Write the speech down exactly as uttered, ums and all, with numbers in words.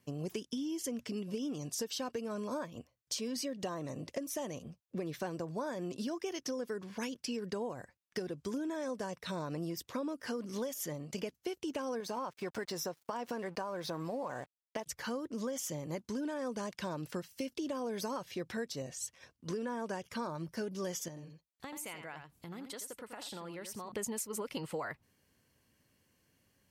with the ease and convenience of shopping online. Choose your diamond and setting. When you find the one, you'll get it delivered right to your door. Go to Blue Nile dot com and use promo code LISTEN to get fifty dollars off your purchase of five hundred dollars or more. That's code LISTEN at Blue Nile dot com for fifty dollars off your purchase. Blue Nile dot com, code LISTEN. I'm Sandra, and I'm just the professional your small business was looking for.